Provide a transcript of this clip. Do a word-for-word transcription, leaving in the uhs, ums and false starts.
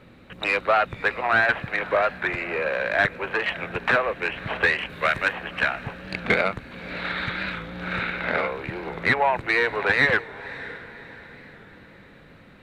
About, they're going to ask me about the uh, acquisition of the television station by Missus Johnson. Yeah. So you, you won't be able to hear it